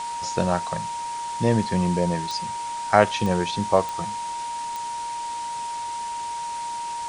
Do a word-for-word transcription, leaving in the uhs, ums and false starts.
خسته نکنیم. نمیتونیم بنویسیم. هر چی نوشتیم پاک کنیم.